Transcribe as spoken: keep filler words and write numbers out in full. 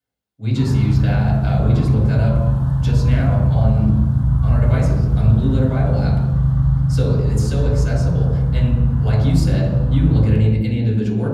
We just used that, uh, we just looked that up just now on, on our devices, on the Blue Letter Bible app. So it's so accessible. And like you said, you can look at any, any individual word